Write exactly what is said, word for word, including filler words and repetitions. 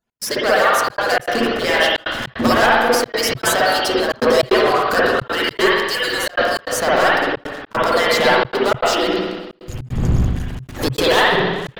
Сепарация городских пляжей. Баракусы весьма сомнительно водоемах, которые временами делали забытые собаки, а по ночам и бомжи. Ветераны